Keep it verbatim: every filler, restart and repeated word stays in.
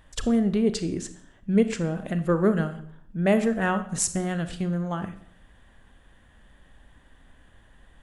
Twin deities, Mitra and Varuna, measured out the span of human life.